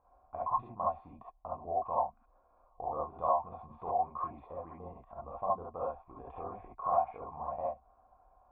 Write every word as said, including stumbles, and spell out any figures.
I quitted my seat and walked on, although the darkness and storm increased every minute and the thunder burst with a terrific crash over my head.